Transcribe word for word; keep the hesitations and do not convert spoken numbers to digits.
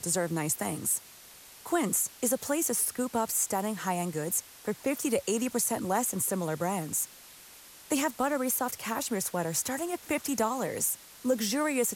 deserve nice things. Quince is a place to scoop up stunning high-end goods for fifty to eighty percent less than similar brands. They have buttery soft cashmere sweaters starting at fifty dollars, luxurious